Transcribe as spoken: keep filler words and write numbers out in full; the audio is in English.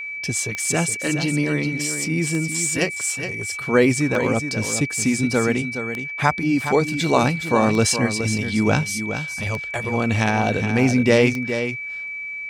to Success, Success Engineering, Engineering Season, season six. six. It's crazy, crazy that we're up to we're six, up to seasons, six already. seasons already. Happy fourth of July for our listeners, for our listeners in the U S. In the U S. I hope everyone, everyone had, had an amazing day. Amazing day.